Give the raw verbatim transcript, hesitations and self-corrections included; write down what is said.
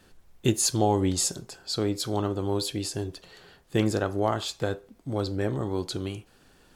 it's more recent. So it's one of the most recent things that I've watched that was memorable to me.